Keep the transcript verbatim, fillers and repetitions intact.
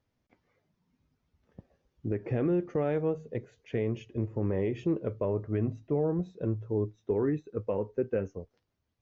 The camel drivers exchanged information about windstorms and told stories about the desert.